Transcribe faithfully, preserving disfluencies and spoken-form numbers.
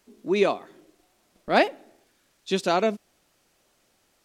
we are, right? Just out of